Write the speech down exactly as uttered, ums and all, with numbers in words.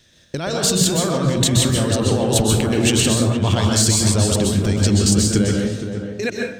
And I listened to, I don't know, a good two, three hours while I was working. It was just on behind the scenes. I was doing things and listening today. And it,